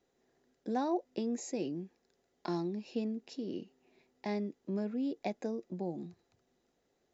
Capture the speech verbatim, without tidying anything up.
Low Ing Sing Ang Hin Kee and Marie Ethel Bong